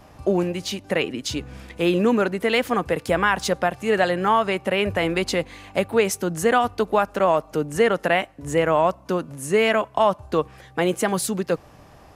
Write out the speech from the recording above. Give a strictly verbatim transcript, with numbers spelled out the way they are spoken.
undici tredici. E il numero di telefono per chiamarci a partire dalle nove e trenta invece è questo: zero otto quattro otto zero tre zero otto zero otto. Ma iniziamo subito